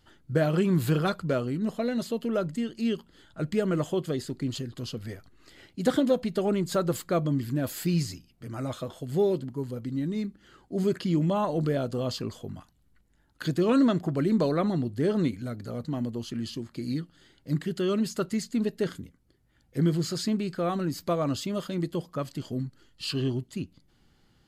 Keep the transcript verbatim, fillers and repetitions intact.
בערים ורק בערים, נוכל לנסות ולהגדיר עיר על פי המלאכות והעיסוקים של תושביה. ייתכן והפתרון נמצא דווקא במבנה הפיזי, במהלך הרחובות, בגובה הבניינים, ובקיומה או בהיעדרה של חומה. הקריטריונים המקובלים בעולם המודרני להגדרת מעמדו של יישוב כעיר, הם קריטריונים סטטיסטיים וטכניים. הם מבוססים בעיקרם על מספר האנשים החיים בתוך קו תיחום שרירותי.